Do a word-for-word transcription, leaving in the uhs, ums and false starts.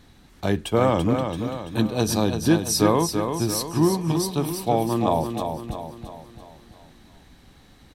I turned, and as I did so, the screw must have fallen out.